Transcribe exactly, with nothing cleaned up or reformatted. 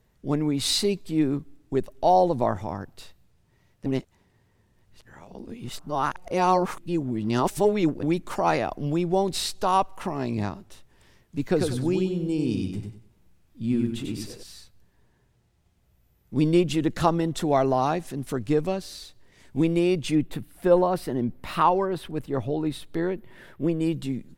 when we seek you with all of our heart, we cry out, and we won't stop crying out because we need you, Jesus. We need you to come into our life and forgive us. We need you to fill us and empower us with your Holy Spirit. We need you